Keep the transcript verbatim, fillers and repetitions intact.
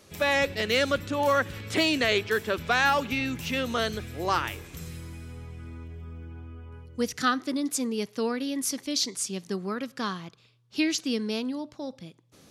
Expect an immature teenager to value human life. With confidence in the authority and sufficiency of the Word of God, here's the Emmanuel Pulpit.